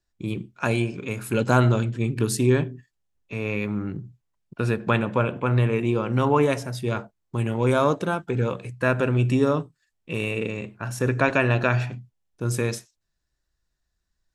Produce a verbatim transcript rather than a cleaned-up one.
y ahí eh, flotando inclu- inclusive. Eh, entonces, bueno, pon- ponele, digo, no voy a esa ciudad, bueno, voy a otra, pero está permitido eh, hacer caca en la calle. Entonces,